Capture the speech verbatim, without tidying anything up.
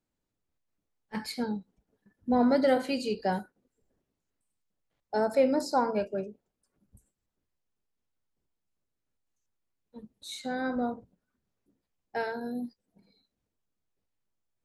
अच्छा, मोहम्मद रफी जी का famous song है कोई? अच्छा। मो- अ,